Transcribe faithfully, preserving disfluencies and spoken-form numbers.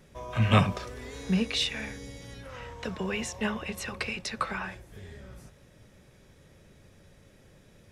I'm not. Make sure the boys know it's okay to cry.